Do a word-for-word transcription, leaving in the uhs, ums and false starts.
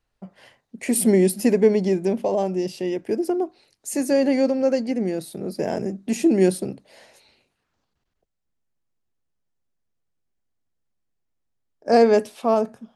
Küs müyüz, tribe mi girdin falan diye şey yapıyoruz ama siz öyle yorumlara girmiyorsunuz yani düşünmüyorsun. Evet, fark.